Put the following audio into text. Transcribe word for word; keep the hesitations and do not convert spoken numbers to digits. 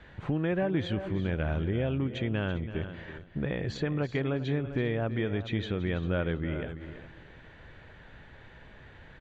Funerali su funerali, è allucinante. Beh, sembra che la gente abbia deciso di andare via.